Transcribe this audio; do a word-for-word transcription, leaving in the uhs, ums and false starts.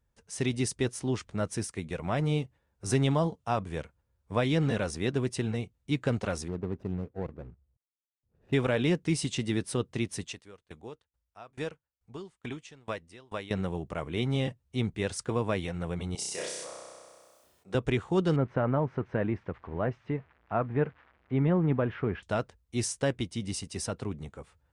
среди спецслужб нацистской Германии занимал Абвер, военный разведывательный и контрразведывательный орган. В феврале тысяча девятьсот тридцать четвёртый год Абвер был включен в отдел военного управления Имперского военного министерства. До прихода национал-социалистов к власти Абвер имел небольшой штат из ста пятидесяти сотрудников,